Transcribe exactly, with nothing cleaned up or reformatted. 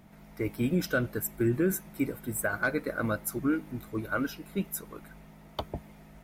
Der Gegenstand des Bildes geht auf die Sage der Amazonen im Trojanischen Krieg zurück.